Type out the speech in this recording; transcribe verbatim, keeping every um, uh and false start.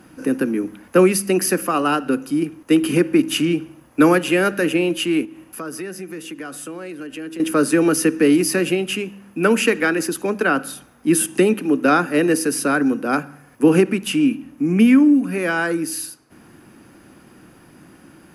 setenta mil. Então isso tem que ser falado aqui, tem que repetir. Não adianta a gente fazer as investigações, não adianta a gente fazer uma C P I se a gente não chegar nesses contratos. Isso tem que mudar, é necessário mudar. Vou repetir, mil reais